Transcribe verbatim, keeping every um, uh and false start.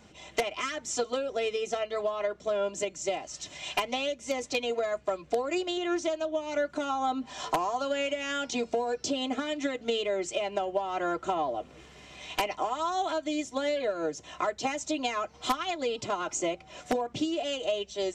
that absolutely these underwater plumes exist. And they exist anywhere from forty meters in the water column all the way down to fourteen hundred meters in the water column. And all of these layers are testing out highly toxic for P A Hs